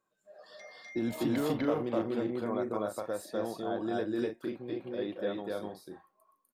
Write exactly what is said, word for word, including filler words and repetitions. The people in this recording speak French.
Il figure, figure parmi les premiers dans la participation à l'électrique a été annoncé.